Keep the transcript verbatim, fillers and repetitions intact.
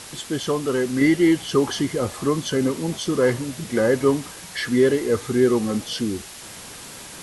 Insbesondere Mehdi zog sich aufgrund seiner unzureichenden Kleidung schwere Erfrierungen zu.